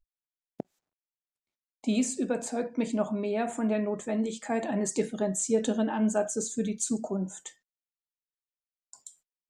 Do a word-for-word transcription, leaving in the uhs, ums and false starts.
Dies überzeugt mich noch mehr von der Notwendigkeit eines differenzierteren Ansatzes für die Zukunft.